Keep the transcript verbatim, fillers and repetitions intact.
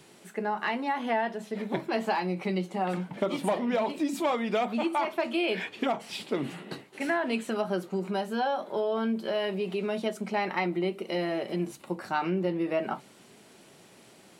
Es ist genau ein Jahr her, dass wir die Buchmesse angekündigt haben. Ja, das machen wir auch diesmal wieder. Wie die Zeit vergeht. Ja, das stimmt. Genau, nächste Woche ist Buchmesse und äh, wir geben euch jetzt einen kleinen Einblick äh, ins Programm, denn wir werden auch